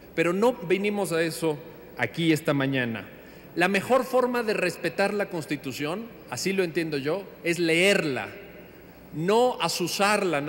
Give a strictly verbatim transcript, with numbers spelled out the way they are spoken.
Pero no vinimos a eso aquí esta mañana. La mejor forma de respetar la Constitución, así lo entiendo yo, es leerla, no azuzarla.